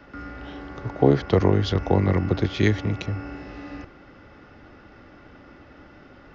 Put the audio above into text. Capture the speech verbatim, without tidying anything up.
какой второй закон робототехники